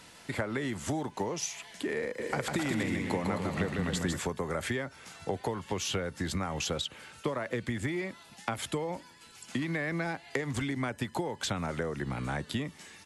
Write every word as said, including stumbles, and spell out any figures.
Είχα λέει Βούρκος και αυτή, αυτή είναι η εικόνα που βλέπουμε στη φωτογραφία, ο κόλπος της Νάουσας. Τώρα, επειδή αυτό είναι ένα εμβληματικό, ξαναλέω, λιμανάκι,